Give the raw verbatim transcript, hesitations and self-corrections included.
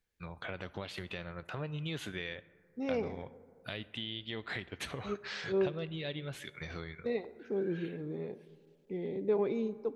の体壊してみたいなの、たまにニュースで、あねの、アイティー 業界だと え、うたまん、にありますよね、そういうの。ね、そうですよね。えーでもいいと